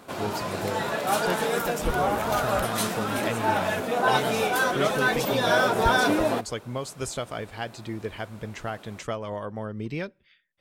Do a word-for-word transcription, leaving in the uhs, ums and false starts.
lives in the building. So I feel like that's the part of Toronto for me anyway. I mean, briefly thinking about the past couple months, like most of the stuff I've had to do that haven't been tracked in Trello are more immediate.